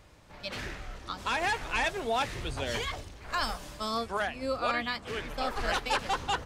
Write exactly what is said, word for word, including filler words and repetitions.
I have I haven't watched Berserk. Oh, well, Brett, you are, are you not doing yourself a favor.